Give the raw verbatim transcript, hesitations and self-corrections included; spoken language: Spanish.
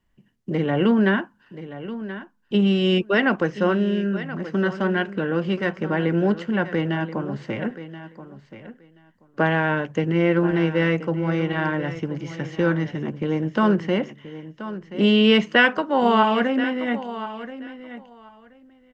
de la luna. de la Luna. Y bueno, pues Y son, bueno, es pues una zona son, es arqueológica una que zona vale mucho la arqueológica que pena vale mucho la conocer pena conocer para tener una idea para de cómo tener una eran idea las de cómo eran civilizaciones las en aquel civilizaciones en entonces. aquel entonces. Y está como a Y hora y está media de aquí. como a hora y media de aquí.